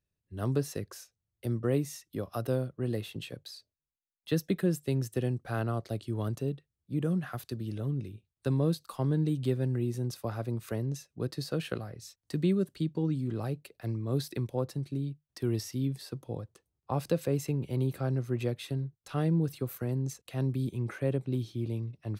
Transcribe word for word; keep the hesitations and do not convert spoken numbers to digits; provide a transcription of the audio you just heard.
Number six, embrace your other relationships. Just because things didn't pan out like you wanted, you don't have to be lonely. The most commonly given reasons for having friends were to socialize, to be with people you like, and most importantly, to receive support. After facing any kind of rejection, time with your friends can be incredibly healing and